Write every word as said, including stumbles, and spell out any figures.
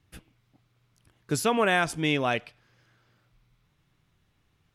Because someone asked me, like,